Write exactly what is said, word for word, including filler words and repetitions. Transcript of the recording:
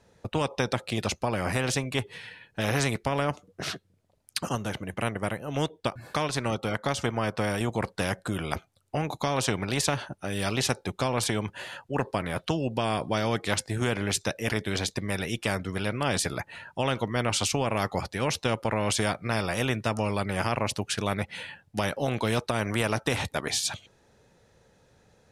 tuotteita. Kiitos paljon Helsinki. Helsinki paljon. Anteeksi, meni brändiväri. Mutta kalsinoituja kasvimaitoja ja jogurtteja kyllä. Onko kalsium lisä ja lisätty kalsium urbaania tuubaa vai oikeasti hyödyllistä erityisesti meille ikääntyville naisille? Olenko menossa suoraan kohti osteoporoosia näillä elintavoillani ja harrastuksillani vai onko jotain vielä tehtävissä?